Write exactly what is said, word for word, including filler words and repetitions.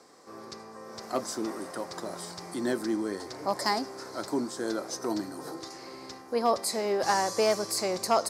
Absolutely top class in every way. Okay. I couldn't say that strong enough. We hope to uh, be able to talk